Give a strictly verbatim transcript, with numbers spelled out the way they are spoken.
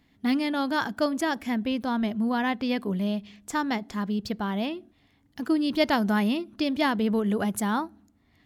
နိုင်ငံတော်ကအကုန်ကျခံပေးသွားမဲ့မူဝါဒတစ်ရပ်ကိုလည်းချမှတ်ထားပြီးဖြစ်ပါတယ်။အကူအညီပြတ်တောက်သွားရင်တင်ပြပေးဖို့လိုအပ်ကြောင်း